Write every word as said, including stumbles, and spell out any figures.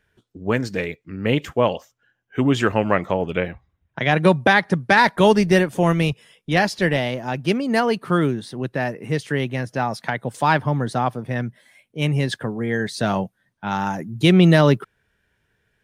Wednesday, May twelfth. Who was your home run call of the day? I got to go back to back. Goldie did it for me yesterday. Uh, give me Nelly Cruz with that history against Dallas Keuchel. Five homers off of him in his career. So uh, give me Nelly Cruz.